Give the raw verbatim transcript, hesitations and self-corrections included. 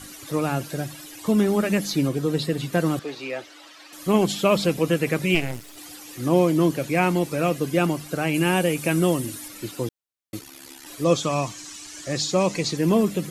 l'altra, come un ragazzino che dovesse recitare una poesia. Non so se potete capire. Noi non capiamo, però dobbiamo trainare i cannoni, rispose. Lo so, e so che siete molto più